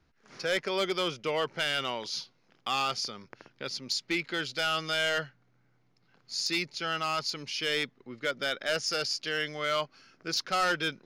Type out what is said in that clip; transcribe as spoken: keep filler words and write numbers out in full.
Take a look at those door panels. Awesome. Got some speakers down there. Seats are in awesome shape. We've got that S S steering wheel. This car did